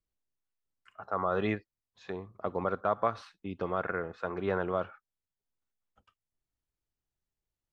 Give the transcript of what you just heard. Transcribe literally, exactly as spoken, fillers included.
Hasta Madrid, sí, a comer tapas y tomar sangría en el bar.